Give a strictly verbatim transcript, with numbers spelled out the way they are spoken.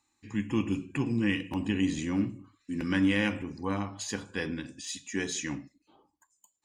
plutôt de tourner en dérision une manière de voir certaines situations.